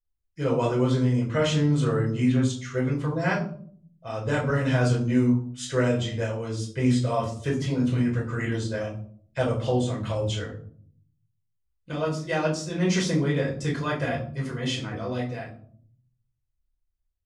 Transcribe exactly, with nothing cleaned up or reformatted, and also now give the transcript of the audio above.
You know, while there wasn't any impressions or engagements driven from that, uh, that brand has a new strategy that was based off fifteen to twenty different creators that have a pulse on culture. No, that's yeah, that's an interesting way to to collect that information. I, I like that.